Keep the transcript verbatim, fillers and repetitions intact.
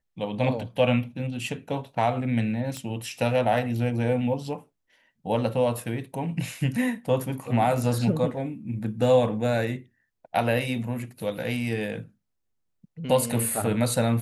لو قدامك اه. تختار انك تنزل شركة وتتعلم من الناس وتشتغل عادي زيك زي الموظف، ولا تقعد في بيتكم تقعد في بيتكم اه. معزز مكرم بتدور بقى ايه على اي بروجكت ولا اي تاسك، أمم، في فاهم. مثلا